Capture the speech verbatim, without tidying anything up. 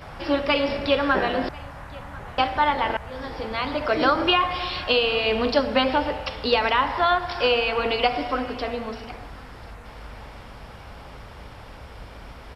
Zulka, yo quiero mandarle un saludo para la Radio Nacional de Colombia. Eh, muchos besos y abrazos. Eh, bueno, y gracias por escuchar mi música.